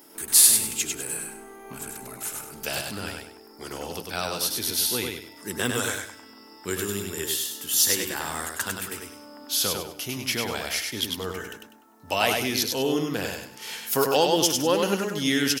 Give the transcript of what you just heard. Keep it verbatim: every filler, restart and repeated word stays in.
could send you there if it weren't for that night when all the palace is asleep. Remember, we're doing this to save our country. So King Joash is murdered by his own men for almost one hundred years.